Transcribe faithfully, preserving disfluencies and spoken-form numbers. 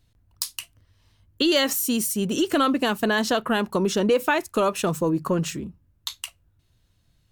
E F C C, the Economic and Financial Crime Commission, they fight corruption for we country.